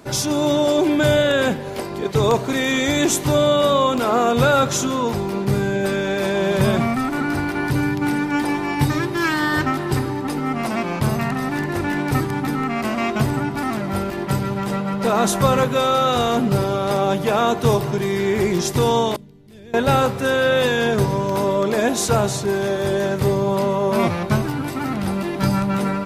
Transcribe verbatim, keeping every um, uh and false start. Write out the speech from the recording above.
Αλλάξουμε και το Χριστό να αλλάξουμε. Τα σπαργάνα για το Χριστό, έλατε όλες σας εδώ.